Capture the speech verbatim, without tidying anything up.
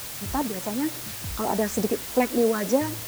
kita biasanya kalau ada sedikit flek di wajah